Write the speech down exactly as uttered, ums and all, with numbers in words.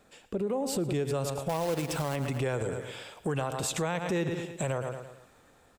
But it also gives us quality time together. We're not distracted, and our